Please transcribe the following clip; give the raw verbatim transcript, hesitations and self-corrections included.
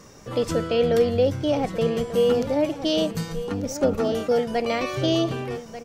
छोटे छोटे लोई लेके हथेली पे धर के इसको गोल गोल बना के